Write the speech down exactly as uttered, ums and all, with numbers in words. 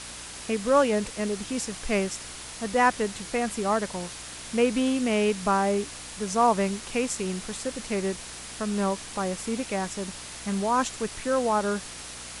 A brilliant and adhesive paste, adapted to fancy articles, may be made by dissolving casein precipitated from milk by acetic acid and washed with pure water